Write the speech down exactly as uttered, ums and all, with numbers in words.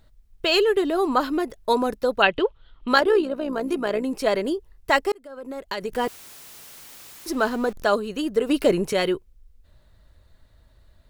పేలుడులో మహ్మద్ ఒమర్తో పాటు మరో ఇరవై మంది మరణించారని తఖర్ గవర్నర్ అధికారి షహబాజ్ మహ్మద్ తౌహిదీ ధృవీకరించారు.